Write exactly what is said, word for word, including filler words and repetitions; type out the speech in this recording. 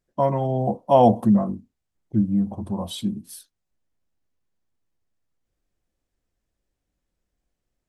あの、青くなるっていうことらしいです。